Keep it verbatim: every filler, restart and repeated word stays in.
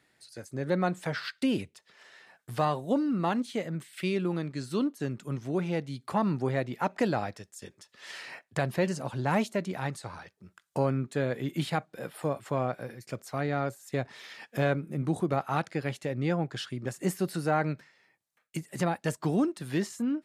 zu setzen. Denn wenn man versteht, warum manche Empfehlungen gesund sind und woher die kommen, woher die abgeleitet sind, dann fällt es auch leichter, die einzuhalten. Und äh, ich habe äh, vor, vor äh, ich glaube, zwei Jahren ist es ja, ähm, ein Buch über artgerechte Ernährung geschrieben. Das ist sozusagen, ich sag mal, das Grundwissen